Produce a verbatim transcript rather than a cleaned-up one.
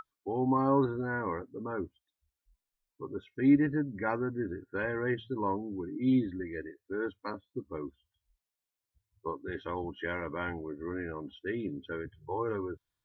four miles an hour at the most, but the speed it had gathered as it fair raced along would easily get it first past the post. But this old char a banc was running on steam, so its boiler was